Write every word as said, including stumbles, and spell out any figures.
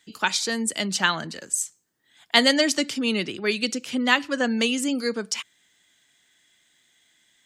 questions and challenges. And then there's the community, where you get to connect with an amazing group of